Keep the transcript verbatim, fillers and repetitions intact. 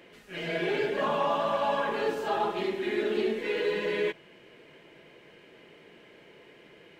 Et dans le sang qui purifie.